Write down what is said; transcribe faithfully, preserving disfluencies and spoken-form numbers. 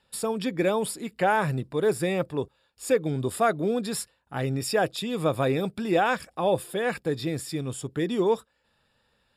são de grãos e carne, por exemplo. Segundo Fagundes, a iniciativa vai ampliar a oferta de ensino superior